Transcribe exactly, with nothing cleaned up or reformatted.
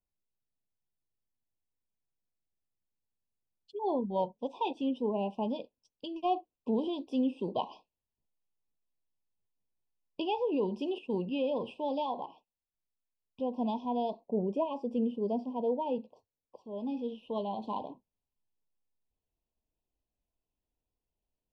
这个我不太清楚哎，反正应该不是金属吧？应该是有金属也有塑料吧？就可能它的骨架是金属，但是它的外壳壳那些是塑料啥的。